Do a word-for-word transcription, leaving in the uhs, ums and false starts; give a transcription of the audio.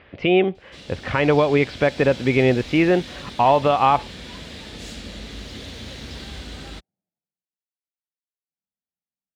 team. That's kind of what we expected at the beginning of the season. All the off